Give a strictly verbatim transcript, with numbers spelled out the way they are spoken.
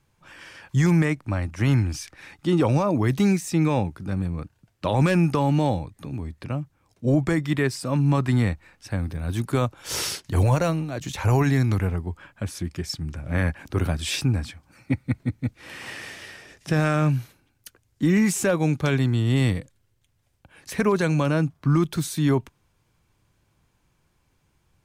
You Make My Dreams. 이게 영화 웨딩싱어, 그 다음에 뭐 덤앤더머, 또 뭐 있더라? 오백 일의 썸머 등에 사용된 아주 그 영화랑 아주 잘 어울리는 노래라고 할 수 있겠습니다. 예, 노래가 아주 신나죠. 자, 일사공팔 님이 새로 장만한 블루투스 이어